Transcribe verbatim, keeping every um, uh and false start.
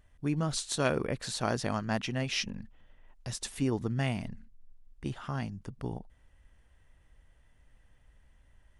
We must so exercise our imagination as to feel the man behind the book.